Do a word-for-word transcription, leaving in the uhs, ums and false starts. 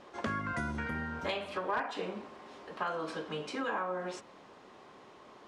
Thanks for watching. The puzzle took me two hours.